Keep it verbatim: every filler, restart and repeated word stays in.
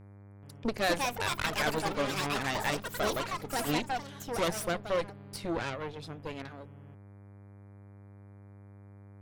Because I, I, I wasn't going home and I, I felt like I could sleep. So I slept for like two hours or something and I was